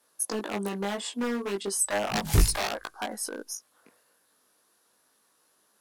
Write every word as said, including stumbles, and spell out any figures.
listed on the National Register of Historic Places.